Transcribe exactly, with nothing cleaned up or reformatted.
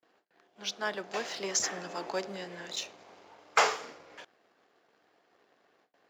нужна любовь лесом новогодняя ночь